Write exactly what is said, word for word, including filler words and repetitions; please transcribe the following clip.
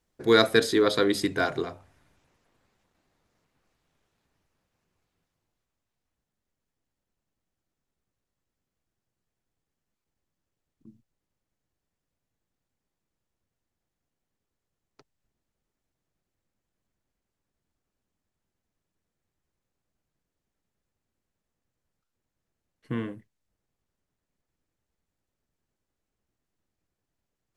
puede hacer si vas a visitarla? Hmm.